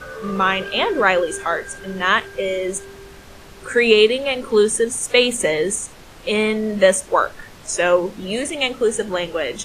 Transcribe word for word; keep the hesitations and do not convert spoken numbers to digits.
mine and Riley's hearts, and that is creating inclusive spaces in this work. So using inclusive language